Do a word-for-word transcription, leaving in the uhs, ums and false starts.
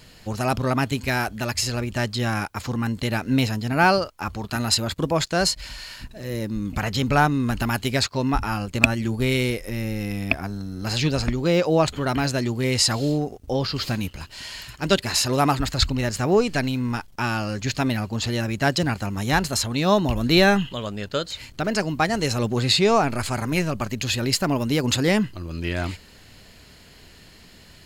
abordar la problemàtica de l'accés a l'habitatge a Formentera més en general, aportant les seves propostes, eh, per exemple, amb temàtiques com el tema del lloguer, eh, el, les ajudes al lloguer o els programes de lloguer segur o sostenible. En tot cas, saludam els nostres convidats d'avui. Tenim el, justament el conseller d'Habitatge, en Artal Mayans, de Sa Unió. Molt bon dia. Molt bon dia a tots. També ens acompanyen des de l'oposició en Rafa Ramírez, del Partit Socialista. Molt bon dia, conseller. Molt bon dia.